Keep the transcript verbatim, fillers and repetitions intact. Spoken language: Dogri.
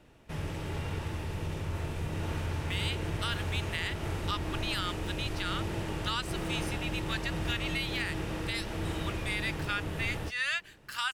में हर म्हीनै अपनी आमदनी चा दस फीसदी दी बचत करी लेई ऐ ते हून मेरे खाते च